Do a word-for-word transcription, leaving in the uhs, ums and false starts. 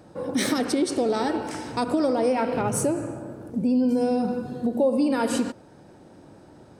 acești tolari acolo la ei acasă, din Bucovina și